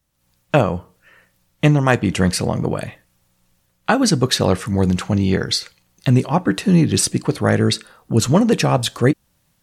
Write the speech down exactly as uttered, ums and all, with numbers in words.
Oh, and there might be drinks along the way. I was a bookseller for more than twenty years, and the opportunity to speak with writers was one of the job's great